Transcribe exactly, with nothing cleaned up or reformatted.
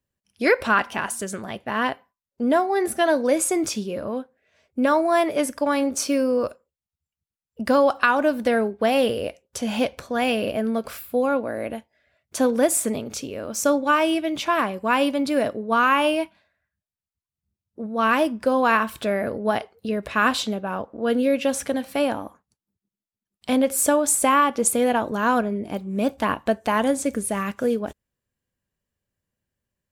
Your podcast isn't like that. No one's going to listen to you. No one is going to go out of their way to hit play and look forward to listening to you. So why even try? Why even do it? Why, why go after what you're passionate about when you're just going to fail? And it's so sad to say that out loud and admit that, but that is exactly what